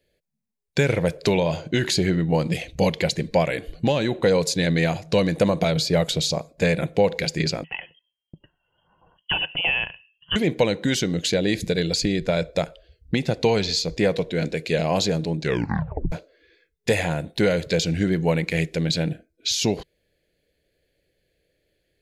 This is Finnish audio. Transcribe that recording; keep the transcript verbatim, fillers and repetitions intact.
Tervetuloa Yksi hyvinvointi-podcastin pariin. Mä oon Jukka Joutsiniemi ja toimin tämänpäiväisessä jaksossa teidän podcast-isäntä. Hyvin paljon kysymyksiä Lifterillä siitä, että mitä toisissa tietotyöntekijä- ja asiantuntijoilla tehdään työyhteisön hyvinvoinnin kehittämisen suhteen.